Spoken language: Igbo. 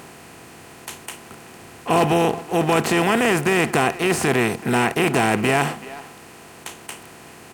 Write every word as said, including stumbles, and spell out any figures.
Ọ bụ ụbọchị Wenezdee ka ị sịrị na ị ga-abịa?